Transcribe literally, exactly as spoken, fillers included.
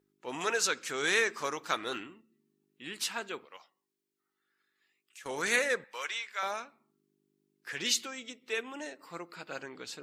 본문에서 교회의 거룩함은 일차적으로 교회의 머리가 그리스도이기 때문에 거룩하다는 것을